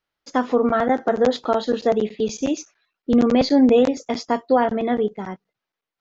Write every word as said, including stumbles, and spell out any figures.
Està formada per dos cossos d'edificis i només un d'ells està actualment habitat.